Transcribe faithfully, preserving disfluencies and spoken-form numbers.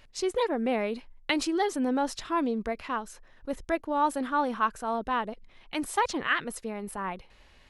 She's never married, and she lives in the most charming brick house, with brick walls and hollyhocks all about it, and such an atmosphere inside.